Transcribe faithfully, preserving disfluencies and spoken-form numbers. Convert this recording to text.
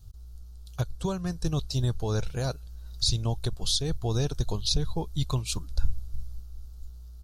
Actualmente no tiene poder real, sino que posee poder de consejo y consulta.